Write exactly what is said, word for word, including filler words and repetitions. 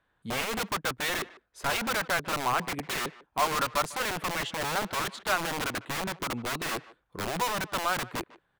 ஏகப்பட்ட பேர் சைபர் அட்டாக்ல மாட்டிக்கிட்டு அவங்களோட பர்சனல் இன்ஃபர்மேஷன் எல்லாம் தொலைச்சிட்டாங்கிறத கேள்விப்படும் போது ரொம்ப வருத்தமா இருக்கு.